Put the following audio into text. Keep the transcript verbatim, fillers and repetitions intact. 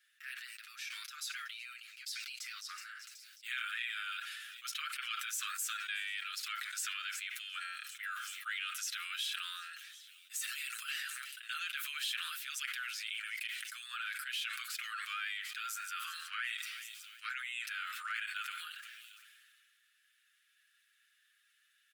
Advent devotional. I'll toss it over to you, and you can give some details on that. Yeah, I uh, was talking about this on Sunday, and I was talking to some other people when we were reading out this devotional, and I said, man, what, another devotional, it feels like there's, you know, you can go on a Christian bookstore and buy dozens of them. Why, why do we need to write another one?